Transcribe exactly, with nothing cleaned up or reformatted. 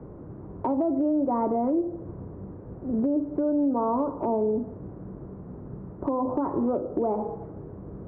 Evergreen Gardens, Djitsun Mall and Poh Huat Road West.